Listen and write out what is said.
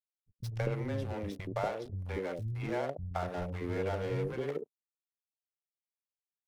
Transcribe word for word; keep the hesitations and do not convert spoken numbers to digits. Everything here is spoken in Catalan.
Termes municipals de García a la Ribera d'Ebre